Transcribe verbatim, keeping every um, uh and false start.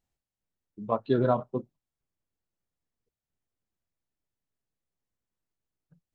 बाकी अगर आपको